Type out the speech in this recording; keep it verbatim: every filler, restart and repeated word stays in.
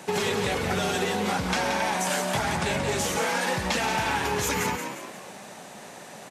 With that blood in my eyes, partner, it's ride or die.